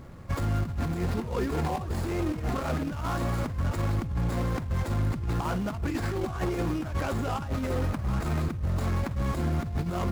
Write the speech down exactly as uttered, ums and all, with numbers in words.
Не твою осень прогнать, она пришла не в наказание.